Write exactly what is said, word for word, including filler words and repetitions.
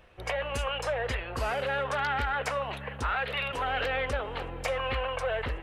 என்பது வரவாகும் அதில் மரணம் என்பது